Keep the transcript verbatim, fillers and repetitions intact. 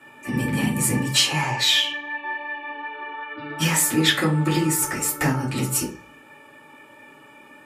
Ты меня не замечаешь. Я слишком близкой стала для тебя.